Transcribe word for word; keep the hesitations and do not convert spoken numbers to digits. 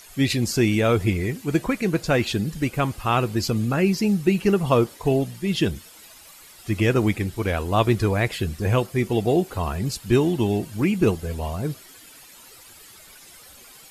Vision C E O here with a quick invitation to become part of this amazing beacon of hope called Vision. Together we can put our love into action to help people of all kinds build or rebuild their lives